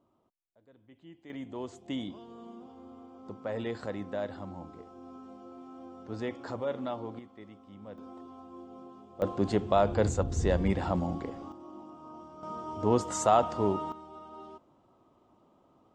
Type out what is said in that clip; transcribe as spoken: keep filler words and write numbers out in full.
अगर बिकी तेरी दोस्ती तो पहले खरीदार हम होंगे। तुझे खबर ना होगी तेरी कीमत, पर तुझे पाकर सबसे अमीर हम होंगे। दोस्त साथ हो